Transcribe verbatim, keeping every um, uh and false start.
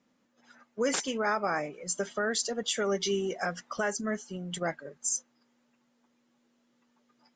"Whiskey Rabbi" is the first of a trilogy of klezmer-themed records.